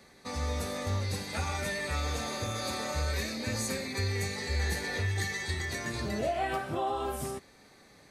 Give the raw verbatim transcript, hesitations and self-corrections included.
Airports